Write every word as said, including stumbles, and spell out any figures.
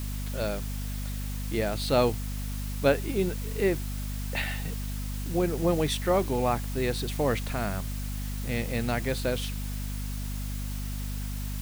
Uh, yeah. So, but you know, if when when we struggle like this as far as time, and, and I guess that's